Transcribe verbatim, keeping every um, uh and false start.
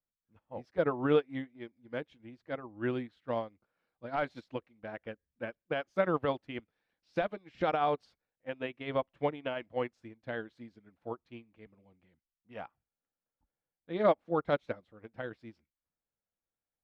No. He's got a really, you, you, you mentioned he's got a really strong, like I was just looking back at that, that Centerville team, seven shutouts, and they gave up twenty-nine points the entire season, and fourteen came in one game. Yeah. They gave up four touchdowns for an entire season.